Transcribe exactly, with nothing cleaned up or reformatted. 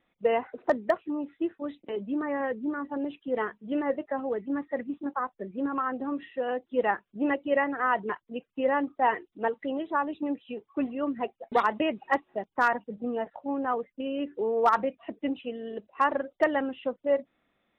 صدقني الصيف واش ديما ديما ما فماش كيران، ديما هذاك هو، ديما السيرفيس متعطل، ديما ما عندهمش كيران، ديما كيران عادمه، الكيران ثان ما لقيناش علاش نمشي كل يوم هكا. وعباد اكثر تعرف الدنيا سخونه وصيف وعباد تحب تمشي للبحر. تكلم الشوفير